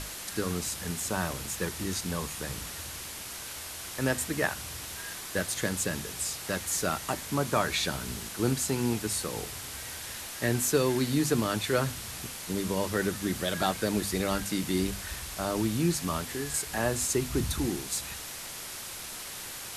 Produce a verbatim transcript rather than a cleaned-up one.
stillness and silence. There is no thing. And that's the gap. That's transcendence. That's uh, Atma Darshan, glimpsing the soul. And so we use a mantra. We've all heard of, we've read about them, we've seen it on T V. Uh, we use mantras as sacred tools.